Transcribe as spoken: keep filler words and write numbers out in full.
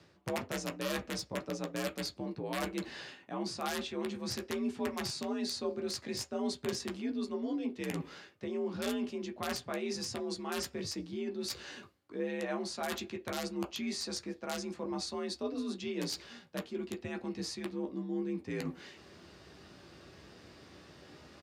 Portas Abertas, portas abertas ponto org. É um site onde você tem informações sobre os cristãos perseguidos no mundo inteiro. Tem um ranking de quais países são os mais perseguidos. É um site que traz notícias, que traz informações todos os dias daquilo que tem acontecido no mundo inteiro.